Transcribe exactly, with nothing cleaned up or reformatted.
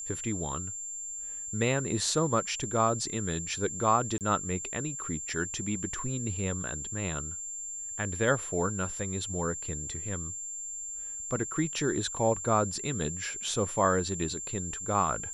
fifty-one. Man is so much to God's image that God did not make any creature to be between him and man, and therefore nothing is more akin to him. But a creature is called God's image so far as it is akin to God.